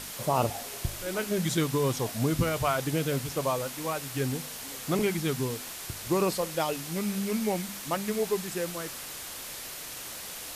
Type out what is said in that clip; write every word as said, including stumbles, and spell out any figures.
Faar. tey naka nga gisee Gora Sock muy préparé diggante Fils de Balla di waaj a génn nan nga gisee Gora. Gora Sock daal ñun ñun moom man ni ma ko gisee mooy